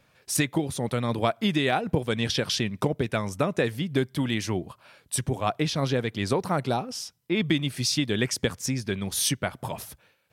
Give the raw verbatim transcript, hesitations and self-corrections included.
Ces cours sont un endroit idéal pour venir chercher une compétence dans ta vie de tous les jours. Tu pourras échanger avec les autres en classe et bénéficier de l'expertise de nos super profs.